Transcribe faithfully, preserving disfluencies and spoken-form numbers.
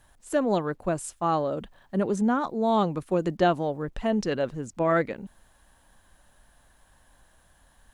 Similar requests followed, and it was not long before the devil repented of his bargain.